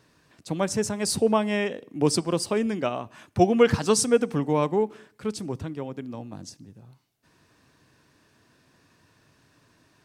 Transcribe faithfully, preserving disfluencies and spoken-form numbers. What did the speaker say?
정말 세상에 소망의 모습으로 서 있는가? 복음을 가졌음에도 불구하고 그렇지 못한 경우들이 너무 많습니다.